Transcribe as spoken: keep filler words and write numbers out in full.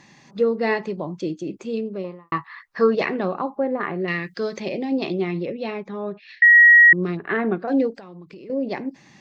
Yoga thì bọn chị chỉ thiên về là thư giãn đầu óc với lại là cơ thể nó nhẹ nhàng dẻo dai thôi. Mà ai mà có nhu cầu mà kiểu giảm